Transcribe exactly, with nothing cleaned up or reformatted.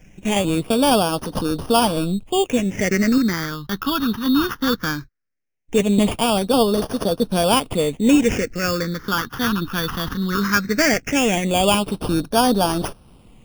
prepare you for low-altitude flying, Hawkins said in an email, according to the newspaper. Given this, our goal is to take a proactive leadership role in the flight training process, and we'll have developed our own low-altitude guidelines.